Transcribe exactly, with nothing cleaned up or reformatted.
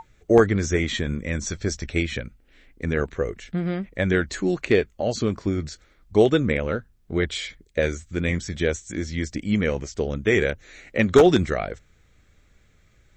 organization and sophistication in their approach. Mm-hmm. And their toolkit also includes Golden Mailer, which, as the name suggests, is used to email the stolen data, and Golden Drive,